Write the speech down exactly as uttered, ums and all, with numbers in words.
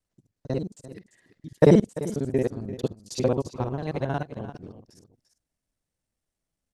やりたいそれで、ちょっと違うこと考えなきゃなって思ってるんですよ。